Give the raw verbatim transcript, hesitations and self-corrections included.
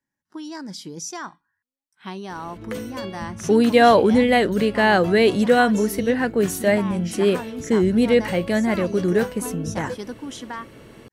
오히려 오늘날 우리가 왜 이러한 모습을 하고 있어야 했는지 그 의미를 발견하려고 노력했습니다.